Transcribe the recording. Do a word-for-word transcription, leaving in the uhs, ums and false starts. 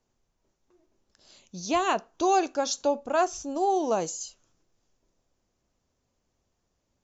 я только что проснулась